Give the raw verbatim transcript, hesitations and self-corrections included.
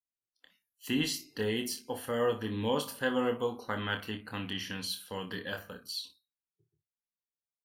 These dates offer the most favorable climatic conditions for the athletes.